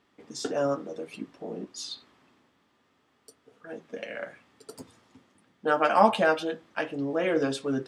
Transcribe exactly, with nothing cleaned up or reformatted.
Take this down another few points. Right there. Now if I all caps it, I can layer this with a